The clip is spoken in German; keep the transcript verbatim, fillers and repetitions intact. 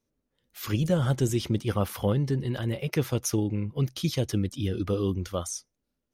Frida hatte sich mit ihrer Freundin in eine Ecke verzogen und kicherte mit ihr über irgendwas.